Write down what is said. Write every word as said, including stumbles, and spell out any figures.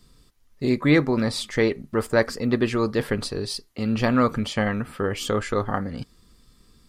The agreeableness trait reflects individual differences in general concern for social harmony.